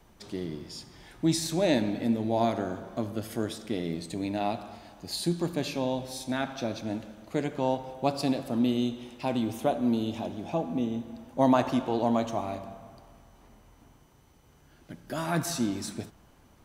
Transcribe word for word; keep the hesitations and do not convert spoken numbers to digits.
gaze. We swim in the water of the first gaze, do we not? The superficial, snap judgment, critical, what's in it for me? How do you threaten me? How do you help me? Or my people, or my tribe? But God sees with